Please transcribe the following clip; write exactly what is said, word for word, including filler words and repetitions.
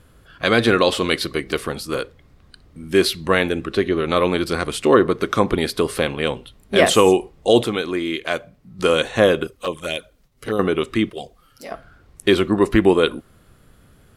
I imagine it also makes a big difference that this brand in particular, not only does it have a story, but the company is still family owned. And yes. so ultimately at the head of that pyramid of people yeah. is a group of people that